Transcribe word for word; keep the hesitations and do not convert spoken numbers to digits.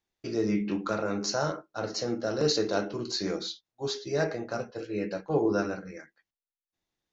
Bide ditu Karrantza, Artzentalez eta Turtzioz, guztiak enkarterrietako udalerriak.